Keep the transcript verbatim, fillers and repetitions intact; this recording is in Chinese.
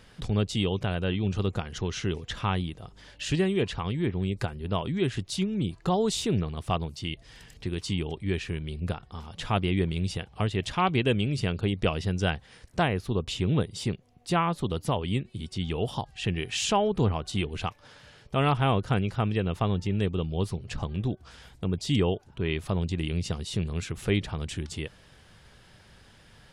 不同的机油带来的用车的感受是有差异的，时间越长越容易感觉到，越是精密高性能的发动机，这个机油越是敏感啊，差别越明显，而且差别的明显可以表现在怠速的平稳性、加速的噪音以及油耗，甚至烧多少机油上。当然还要看您看不见的发动机内部的磨损程度，那么机油对发动机的影响性能是非常的直接。